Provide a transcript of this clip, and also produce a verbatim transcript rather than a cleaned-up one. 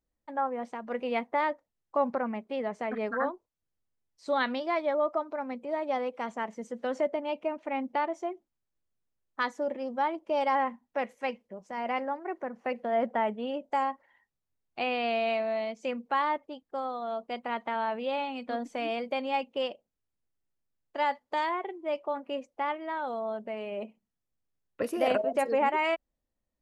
novio, o sea, porque ya está comprometida, o sea, Ajá. llegó, su amiga llegó comprometida ya de casarse, entonces tenía que enfrentarse a su rival que era perfecto, o sea, era el hombre perfecto, detallista, eh, simpático, que trataba bien, entonces Ujú. él tenía que tratar de conquistarla o de, Pues sí, de de, de fijar robarse. a él.